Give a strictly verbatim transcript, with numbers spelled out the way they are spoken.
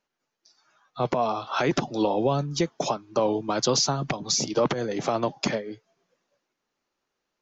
亞爸喺銅鑼灣益群道買左三磅士多啤梨返屋企